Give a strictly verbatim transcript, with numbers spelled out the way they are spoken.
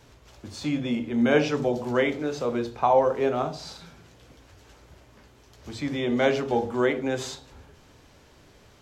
We see the immeasurable greatness of His power in us. We see the immeasurable greatness